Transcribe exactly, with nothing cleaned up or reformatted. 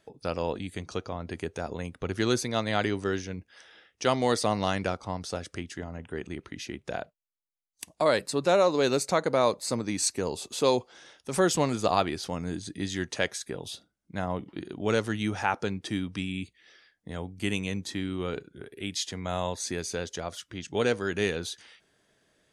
that'll you can click on to get that link. But if you're listening on the audio version, johnmorrisonline.com slash Patreon. I'd greatly appreciate that. All right, so with that out of the way, let's talk about some of these skills. So the first one is the obvious one, is is your tech skills. Now, whatever you happen to be, you know, getting into uh, H T M L, C S S, JavaScript, whatever it is,